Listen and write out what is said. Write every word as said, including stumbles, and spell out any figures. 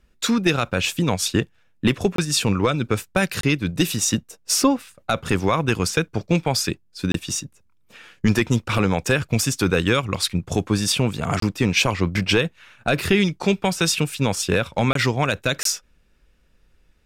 tout dérapage financier, les propositions de loi ne peuvent pas créer de déficit, sauf à prévoir des recettes pour compenser ce déficit. Une technique parlementaire consiste d'ailleurs, lorsqu'une proposition vient ajouter une charge au budget, à créer une compensation financière en majorant la taxe